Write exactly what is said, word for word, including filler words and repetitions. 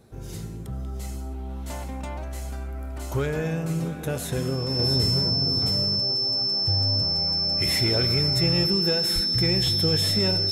Cuéntaselo. Y si alguien tiene dudas que esto es cierto,